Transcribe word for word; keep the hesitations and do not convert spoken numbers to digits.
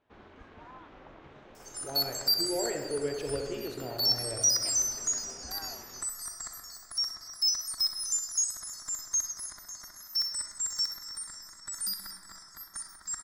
Why? Who are influential if he is not, I ask?